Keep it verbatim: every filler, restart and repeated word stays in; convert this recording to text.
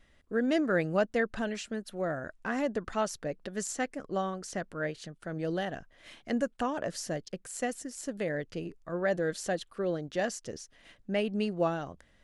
Remembering what their punishments were, I had the prospect of a second long separation from Yoletta, and the thought of such excessive severity, or rather of such cruel injustice, made me wild.